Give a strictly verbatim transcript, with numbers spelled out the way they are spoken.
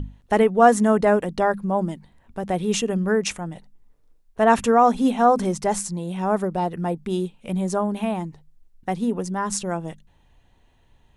that it was no doubt a dark moment, but that he should emerge from it. That after all he held his destiny, however bad it might be, in his own hand, that he was master of it.